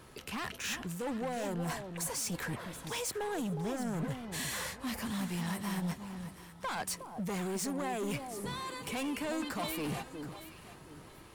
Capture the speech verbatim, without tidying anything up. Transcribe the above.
Catch the worm. What's the secret? Where's my worm? Why can't I be like them? But there is a way. Kenco Coffee.